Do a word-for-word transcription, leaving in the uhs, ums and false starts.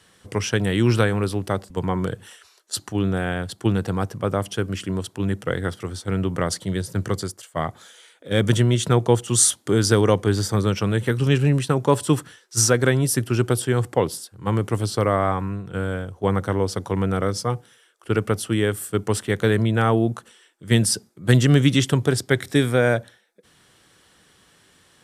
Proszenia już dają rezultaty, bo mamy wspólne, wspólne tematy badawcze, myślimy o wspólnych projektach z profesorem Dubrawskim, więc ten proces trwa. Będziemy mieć naukowców z, z Europy, ze Stanów Zjednoczonych, jak również będziemy mieć naukowców z zagranicy, którzy pracują w Polsce. Mamy profesora e, Juana Carlosa Colmenaresa, który pracuje w Polskiej Akademii Nauk, więc będziemy widzieć tą perspektywę